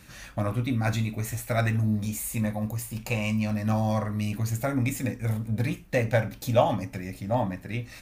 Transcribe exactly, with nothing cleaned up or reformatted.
Quando tu ti immagini queste strade lunghissime con questi canyon enormi, queste strade lunghissime r- dritte per chilometri e chilometri,